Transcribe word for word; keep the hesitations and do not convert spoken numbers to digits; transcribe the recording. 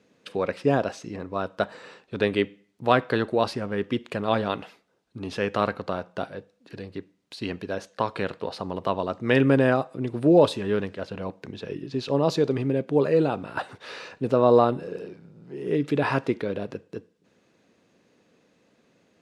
vuodeksi jäädä siihen, vaan että jotenkin vaikka joku asia vei pitkän ajan, niin se ei tarkoita, että, että jotenkin siihen pitäisi takertua samalla tavalla. Että meillä menee niin kuin vuosia joidenkin asioiden oppimiseen. Siis on asioita, mihin menee puoli elämää. Niin tavallaan ei pidä hätiköidä, että, että